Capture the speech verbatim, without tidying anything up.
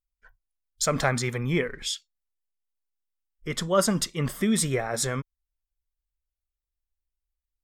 sometimes even years. It wasn't enthusiasm